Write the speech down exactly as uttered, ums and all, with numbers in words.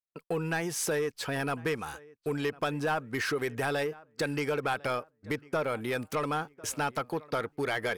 उन्नाइस सय छयानब्बेमा उनले पन्जाब विश्वविद्यालय, चण्डीगढबाट वित्त र नियन्त्रणमा स्नातकोत्तर पुरा गरे।